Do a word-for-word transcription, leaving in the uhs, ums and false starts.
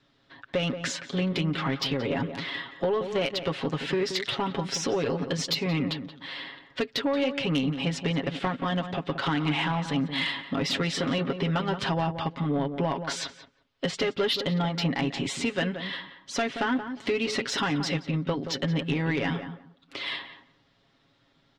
Banks' lending criteria. All of that before the first clump of soil is turned. Victoria Kingi has been at the front line of Papakainga housing, most recently with the Mangatawa Papamoa blocks. Established in nineteen eighty-seven, so far thirty-six homes have been built in the area.